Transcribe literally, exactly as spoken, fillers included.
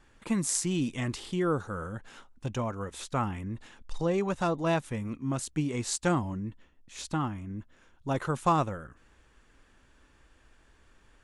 can see and hear her, the daughter of Stein, play without laughing must be a stone, Stein, like her father.